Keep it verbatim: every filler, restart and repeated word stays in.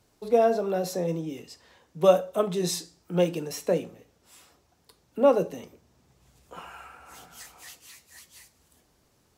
guys, I'm not saying he is, but I'm just making a statement. Another thing.